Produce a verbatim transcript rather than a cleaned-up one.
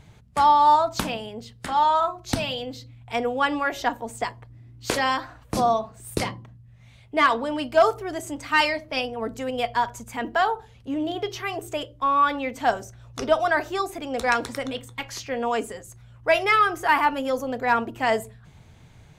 ball change, ball change, and one more shuffle step. Shuffle step. Now, when we go through this entire thing and we're doing it up to tempo, you need to try and stay on your toes. We don't want our heels hitting the ground because it makes extra noises. Right now, I'm, I have my heels on the ground because